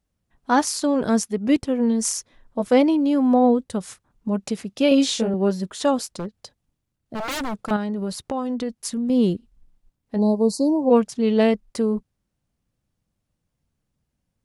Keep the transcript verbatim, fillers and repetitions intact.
As soon as the bitterness of any new mode of mortification was exhausted, another kind was pointed to me, and I was inwardly led to